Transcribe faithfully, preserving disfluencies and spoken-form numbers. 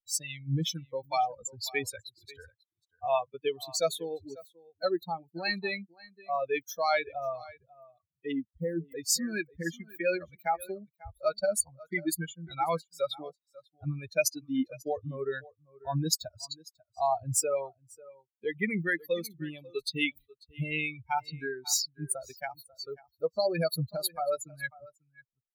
same mission profile as a SpaceX booster. Uh, but they were successful with every time with landing. Uh, they've tried uh, a paired, a simulated parachute failure on the capsule uh, test on the previous mission, and that was successful. And then they tested the abort motor on this test. Uh, and so they're getting very close to being able to take paying passengers inside the capsule. So they'll probably have some test pilots in there for